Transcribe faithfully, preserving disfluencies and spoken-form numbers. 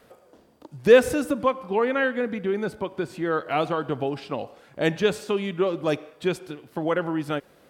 This is the book. Gloria and I are going to be doing this book this year as our devotional. And just so you know, like, just for whatever reason, I